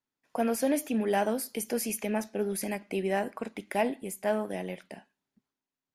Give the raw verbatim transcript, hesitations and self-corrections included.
Cuando son estimulados, estos sistemas producen actividad cortical y estado de alerta.